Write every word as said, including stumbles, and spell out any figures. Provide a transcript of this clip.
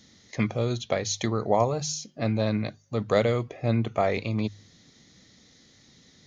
composed by Stuart Wallace, and then libretto penned by Amy.